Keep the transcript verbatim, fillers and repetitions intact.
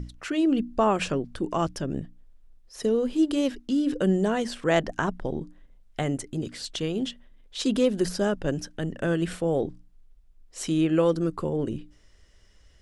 extremely partial to autumn, so he gave Eve a nice red apple, and in exchange she gave the serpent an early fall. See Lord Macaulay.